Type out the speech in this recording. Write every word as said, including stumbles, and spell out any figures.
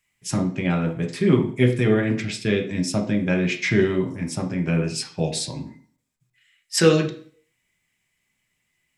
something out of it too, if they were interested in something that is true and something that is wholesome. So